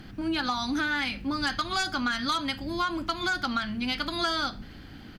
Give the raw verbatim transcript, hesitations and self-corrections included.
มึงอย่าร้องไห้มึงอะต้องเลิกกับมันรอบนี้กูว่ามึงต้องเลิกกับมันยังไงก็ต้องเลิก